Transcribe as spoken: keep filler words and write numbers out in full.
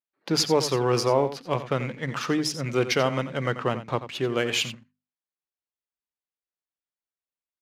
This was the result of an increase in the German immigrant population.